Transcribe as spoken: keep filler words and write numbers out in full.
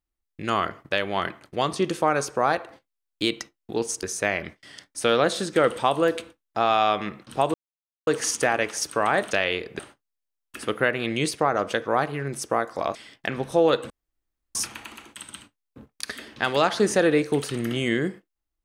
No, they won't. Once you define a sprite, it will stay the same. So let's just go public, um, public static sprite. Say, so we're creating a new sprite object right here in the sprite class, and we'll call it, and we'll actually set it equal to new